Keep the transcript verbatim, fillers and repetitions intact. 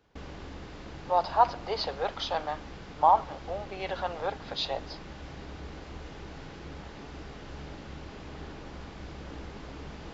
Wat hat dizze wurksumme man in ûnbierigen wurk ferset?